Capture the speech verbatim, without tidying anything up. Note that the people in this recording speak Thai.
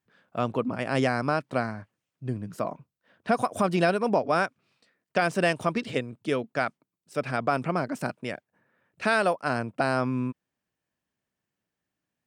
กฎหมายอาญามาตราหนึ่งหนึ่งสองถ้าความจริงแล้วเนี่ยต้องบอกว่าการแสดงความคิดเห็นเกี่ยวกับสถาบันพระมหากษัตริย์เนี่ยถ้าเราอ่านตาม